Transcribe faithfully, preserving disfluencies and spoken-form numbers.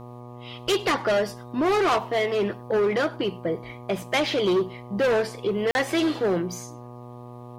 It occurs more often in older people, especially those in nursing homes.